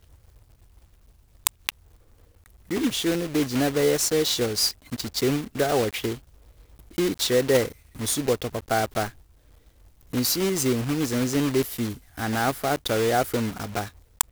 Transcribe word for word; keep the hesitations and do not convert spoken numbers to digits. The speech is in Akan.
Wiemhyɛn no bɛgyina bɛyɛ Celsius nkyekyɛmu dunawɔtwe. Eyi kyerɛ dɛ nsu bɔtɔ papaapa. Nsu yi dze nhum dzendzem bɛfi anaafa atɔre afam aba.